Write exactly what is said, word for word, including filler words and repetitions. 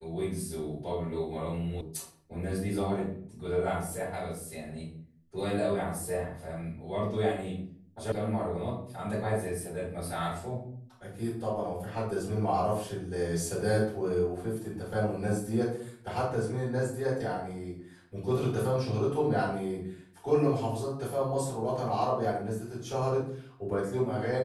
ويجز وبابلو ومروان موت والناس دي ظهرت جداد على الساحة، بس يعني طوال قوي على الساحة، فاهم؟ وبرضه يعني عشان كمان مهرجانات عندك واحد زي السادات مثلا، عارفه؟ اكيد طبعا. هو في حد يا زميل ما عرفش ال- السادات و- وفيفتي انت فاهم والناس ديت؟ ده حتى يا زميل الناس ديت يعني من كتر انت فاهم شهرتهم يعني في كل محافظات انت فاهم مصر والوطن العربي، يعني الناس دي اتشهرت وبقت لهم اغاني